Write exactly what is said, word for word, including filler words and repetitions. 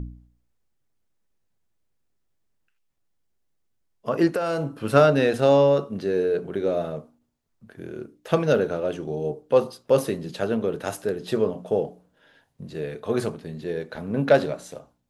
어, 일단 부산에서 이제 우리가 그 터미널에 가가지고 버스, 버스에 이제 자전거를 다섯 대를 집어넣고 이제 거기서부터 이제 강릉까지 갔어.